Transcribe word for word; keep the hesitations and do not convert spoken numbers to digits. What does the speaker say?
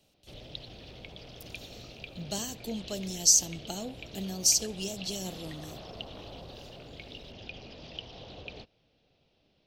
Va acompanyar Sant Pau en el seu viatge a Roma.